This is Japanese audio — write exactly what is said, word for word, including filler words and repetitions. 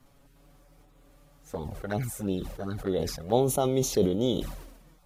そうフランスにななふぐらいした。モン・サン・ミッシェルに